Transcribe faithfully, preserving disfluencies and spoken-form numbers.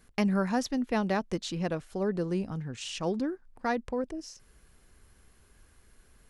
"And her husband found out that she had a fleur-de-lis on her shoulder?" cried Porthos.